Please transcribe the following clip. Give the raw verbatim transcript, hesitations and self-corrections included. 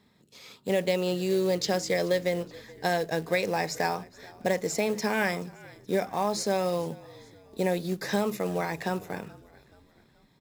You know, Damian, you and Chelsea are living a, a great lifestyle, but at the same time, you're also, you know, you come from where I come from.